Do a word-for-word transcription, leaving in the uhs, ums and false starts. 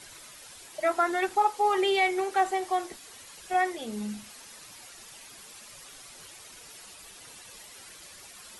Pero cuando él fue a Puli, él nunca se encontró al niño.